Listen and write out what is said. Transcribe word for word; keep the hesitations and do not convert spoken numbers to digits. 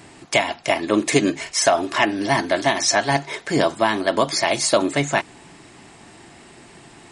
จากการลงทุน สองพัน ล้านดอลลาร์สหรัฐเพื่อวางระบบสายส่งไฟฟ้า